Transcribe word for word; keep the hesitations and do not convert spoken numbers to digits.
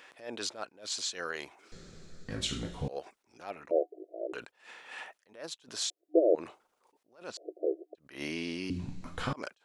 and is not necessary, answered Nicole. Not at all. And as to the stone, let us to be a comet.